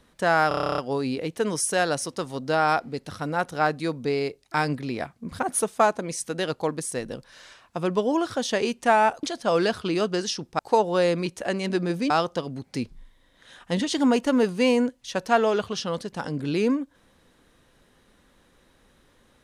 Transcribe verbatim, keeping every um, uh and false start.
אתה, רועי, היית נוסע לעשות עבודה בתחנת רדיו באנגליה. מבחינת שפה אתה מסתדר, הכל בסדר. אבל ברור לך שהיית, שאתה הולך להיות באיזשהו קור מתעניין ומבין פער תרבותי. אני חושבת שגם היית מבין שאתה לא הולך לשנות את האנגלים,